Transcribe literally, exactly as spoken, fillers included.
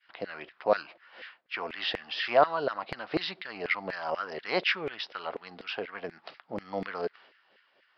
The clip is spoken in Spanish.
máquina virtual. Yo licenciaba la máquina física y eso me daba derecho a instalar Windows Server en un número de